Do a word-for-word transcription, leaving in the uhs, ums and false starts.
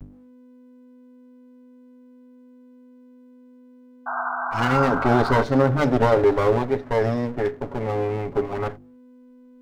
Ah, que o sea, eso no es natural, el agua que está ahí, que es como, como una